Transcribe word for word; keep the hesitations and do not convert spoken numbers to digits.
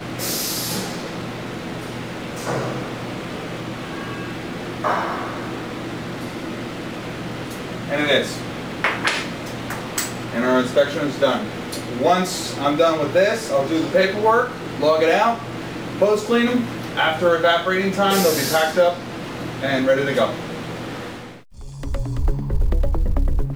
And it is. And our inspection is done. Once I'm done with this, I'll do the paperwork, log it out, post clean them. After evaporating time, they'll be packed up and ready to go.